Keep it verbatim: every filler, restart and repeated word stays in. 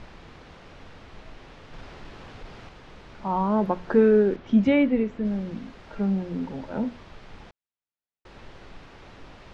아, 막 그 디제이들이 쓰는 그런 건가요?